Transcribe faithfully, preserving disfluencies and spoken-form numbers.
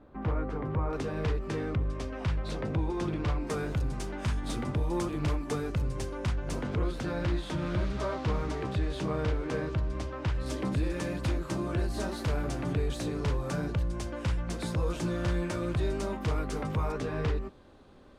Пока падает небо, забудем об этом, забудем об этом. Мы просто рисуем по памяти свое лето. Среди этих улиц оставим лишь силуэт. Мы сложные люди, но пока падает